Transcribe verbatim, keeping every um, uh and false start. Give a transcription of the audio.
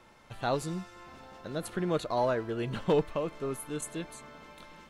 a thousand, and that's pretty much all I really know about those this dips.